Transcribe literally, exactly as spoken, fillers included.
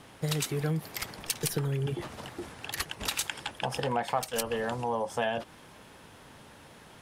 Yeah, dude, I'm... It's annoying me. I was hitting my shots earlier, I'm a little sad.